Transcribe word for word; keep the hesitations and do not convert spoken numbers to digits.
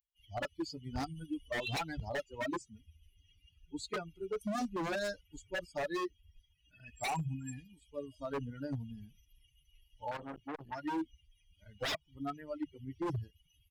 भारत के संविधान में जो प्रावधान है धारा चवालीस में, उसके अंतर्गत ही जो है उस पर सारे काम होने हैं, उस पर सारे निर्णय होने हैं। और जो हमारी ड्राफ्ट बनाने वाली कमेटी है